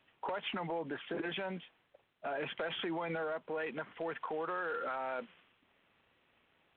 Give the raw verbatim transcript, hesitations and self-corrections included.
questionable decisions, uh, especially when they're up late in the fourth quarter. Uh,